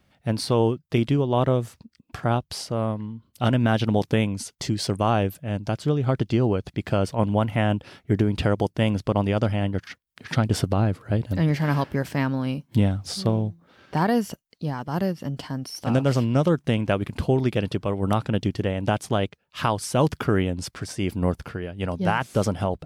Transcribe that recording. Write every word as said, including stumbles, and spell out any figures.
And so they do a lot of perhaps um, unimaginable things to survive. And that's really hard to deal with because on one hand, you're doing terrible things, but on the other hand, you're, tr- you're trying to survive, right? And, and you're trying to help your family. Yeah. So that is, yeah, that is intense stuff. And then there's another thing that we can totally get into, but we're not going to do today. And that's like how South Koreans perceive North Korea. You know, yes. that doesn't help